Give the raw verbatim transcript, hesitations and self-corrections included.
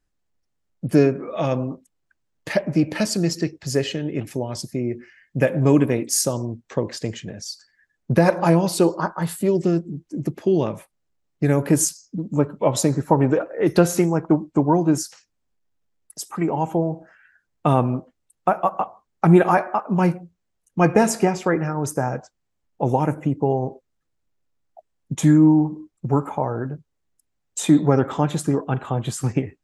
the um, pe the pessimistic position in philosophy that motivates some pro-extinctionists, that I also I, I feel the the pull of, you know, because like I was saying before, I mean, it does seem like the the world is is pretty awful. Um, I, I, I mean, I, I my my best guess right now is that a lot of people do work hard to, whether consciously or unconsciously,